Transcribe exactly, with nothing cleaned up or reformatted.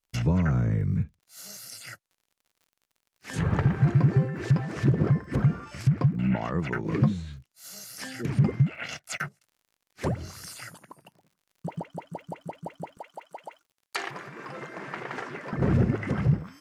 Vine. Marvelous.